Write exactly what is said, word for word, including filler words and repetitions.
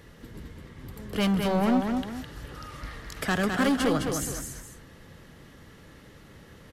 Bryn Fawn, Carol Parry Jones.